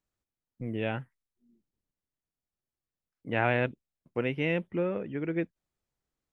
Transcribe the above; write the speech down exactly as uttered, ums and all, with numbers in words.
Ya, ya, a ver, por ejemplo, yo creo que